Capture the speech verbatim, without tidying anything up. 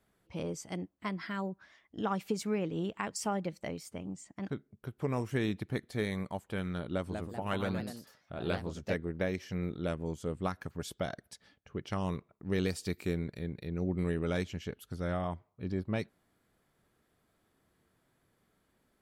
is and, and how life is really outside of those things. And because pornography depicting often levels level of violence, violence. Uh, yeah. levels of degradation, levels of lack of respect, to which aren't realistic in, in, in ordinary relationships, because they are, it is make